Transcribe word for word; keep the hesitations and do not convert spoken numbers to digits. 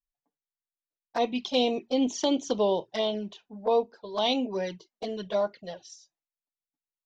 I became insensible and woke languid in the darkness.